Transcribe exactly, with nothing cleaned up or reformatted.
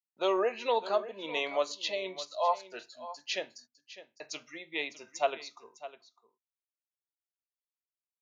The original company name was changed after to Techint. It's abbreviated Telex Co.